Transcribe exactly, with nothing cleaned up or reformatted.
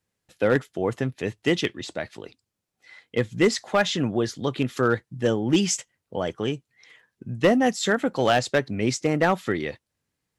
third, fourth, and fifth digit, respectively. If this question was looking for the least likely, then that cervical aspect may stand out for you.